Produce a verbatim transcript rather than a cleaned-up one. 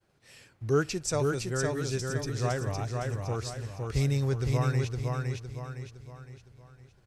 Birch itself Birch is very itself resistant, resistant to dry rot. Dry rot. Of course, painting with the varnish, the varnish, the varnish, the varnish.